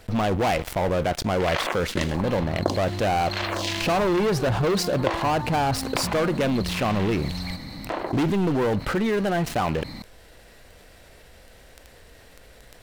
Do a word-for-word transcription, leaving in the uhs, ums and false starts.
my wife, although that's my wife's first name and middle name. But uh, Shauna Lee is the host of the podcast Start Again with Shauna Lee, leaving the world prettier than I found it.